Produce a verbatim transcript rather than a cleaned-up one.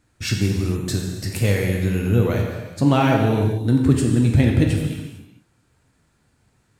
You should be able to, to, to carry, da, da, da, da, right? So I'm like, all right, well, let me put you, let me paint a picture for you.